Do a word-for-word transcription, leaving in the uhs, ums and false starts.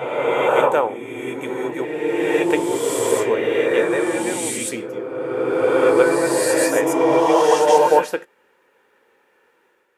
Então, eu, eu tenho um sonho, é, deve haver um sítio, deve haver um sucesso, eu tenho uma resposta que